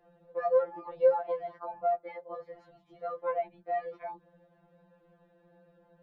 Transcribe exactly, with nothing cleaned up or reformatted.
Gabor murió en el combate, o se suicidó para evitar el trauma.